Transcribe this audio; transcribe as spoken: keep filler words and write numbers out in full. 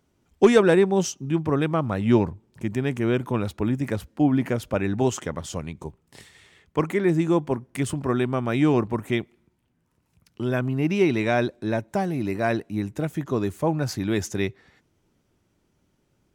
Hoy hablaremos de un problema mayor que tiene que ver con las políticas públicas para el bosque amazónico. ¿Por qué les digo que es un problema mayor? Porque la minería ilegal, la tala ilegal y el tráfico de fauna silvestre